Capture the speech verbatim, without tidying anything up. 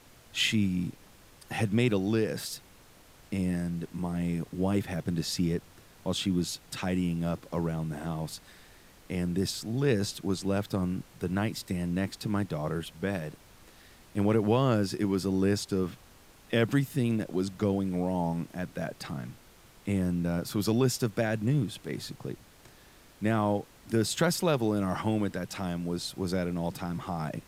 she had made a list, and my wife happened to see it while she was tidying up around the house. And this list was left on the nightstand next to my daughter's bed. And what it was, it was a list of everything that was going wrong at that time. And uh, so it was a list of bad news, basically. Now, the stress level in our home at that time was was at an all-time high.